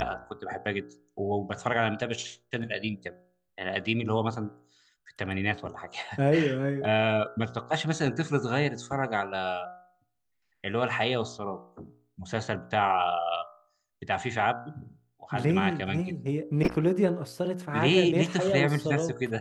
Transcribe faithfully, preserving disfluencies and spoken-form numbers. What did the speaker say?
كنت بحبها جدا، وبتفرج على متابع الشين القديم كمان، يعني القديم اللي هو مثلا في الثمانينات ولا حاجه. ايوه ايوه. آه ما تتوقعش مثلا طفل صغير يتفرج على اللي هو الحقيقه والسراب، المسلسل بتاع بتاع فيفي عبده وحد معاه ليه كمان كده. ليه هي نيكولوديان اثرت في حاجه؟ ليه ليه ليه الطفل حقيقه يعمل في نفسه والسراب؟ كده؟